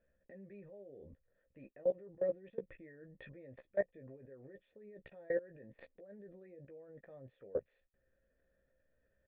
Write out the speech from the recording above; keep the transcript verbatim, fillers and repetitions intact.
And behold, the elder brothers appeared to be inspected with their richly attired and splendidly adorned consorts.